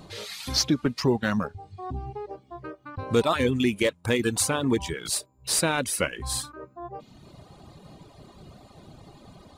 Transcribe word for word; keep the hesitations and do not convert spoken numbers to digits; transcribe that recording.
Stupid programmer. But I only get paid in sandwiches. Sad face.